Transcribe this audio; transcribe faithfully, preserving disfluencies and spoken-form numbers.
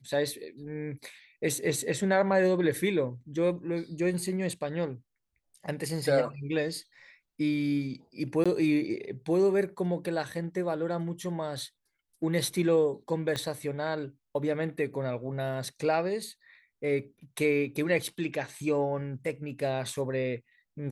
O sea, es, mm, es, es, es un arma de doble filo. Yo, lo- yo enseño español, antes enseñaba Claro, inglés y, y puedo, y puedo ver como que la gente valora mucho más un estilo conversacional, obviamente con algunas claves, eh, que, que una explicación técnica sobre